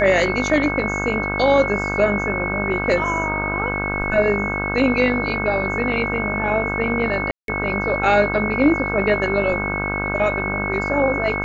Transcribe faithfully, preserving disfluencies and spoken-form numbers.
I literally can sing all the songs in the movie because I was singing. If I was in anything, I was singing and everything. So I, I'm beginning to forget a lot of about the movie. So I was like,